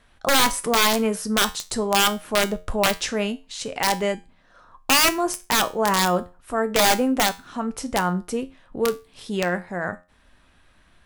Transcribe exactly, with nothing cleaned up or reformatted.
Last line is much too long for the poetry, she added, almost out loud, forgetting that Humpty Dumpty would hear her.